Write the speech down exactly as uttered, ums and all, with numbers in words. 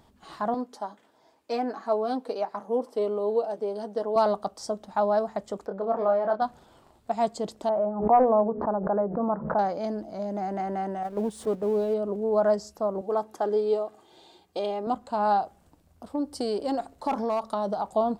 xarunta in haweenka iyo caruurta loogu adeego hadda waa la qabto sababtoo waxa waaye waxa joogta gabar looyarada waxa jirta in qol loogu talagalay dumarka in lagu soo dhaweeyo lagu wareysto lagu la taliyo ee marka runtii in kor loo qaado aqoonta